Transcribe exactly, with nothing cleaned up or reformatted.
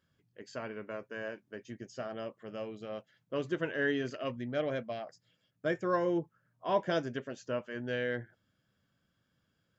excited about that, that you can sign up for those uh, those different areas of the Metalhead box. They throw all kinds of different stuff in there.